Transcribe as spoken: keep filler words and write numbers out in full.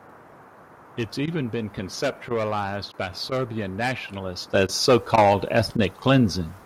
It's even been conceptualized by Serbian nationalists as so-called ethnic cleansing.